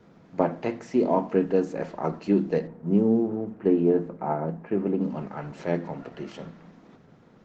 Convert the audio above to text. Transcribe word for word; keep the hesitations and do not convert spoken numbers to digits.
But taxi operators have argued that new players are thribbling on unfair competition.